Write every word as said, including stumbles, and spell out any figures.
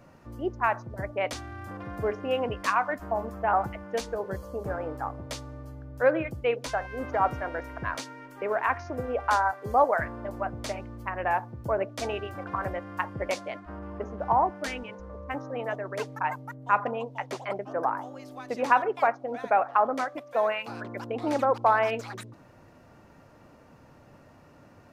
detached market, we're seeing the average home sell at just over two million dollars. Earlier today, we saw new jobs numbers come out. They were actually uh, lower than what the Bank of Canada or the Canadian economists had predicted. This is all playing into potentially another rate cut happening at the end of July. So if you have any questions about how the market's going, or you're thinking about buying,